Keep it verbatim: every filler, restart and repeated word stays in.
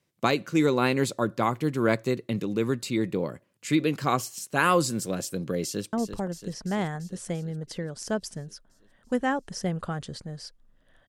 Bite Clear aligners are doctor-directed and delivered to your door. Treatment costs thousands less than braces. Now a part of this man, the same immaterial substance, without the same consciousness.